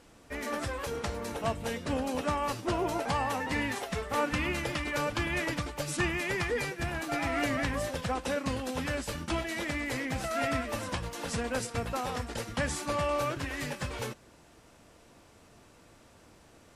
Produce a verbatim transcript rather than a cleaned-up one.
Seresta tam